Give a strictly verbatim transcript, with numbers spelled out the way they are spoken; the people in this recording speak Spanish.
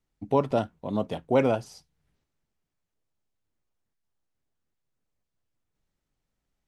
No importa, o no te acuerdas.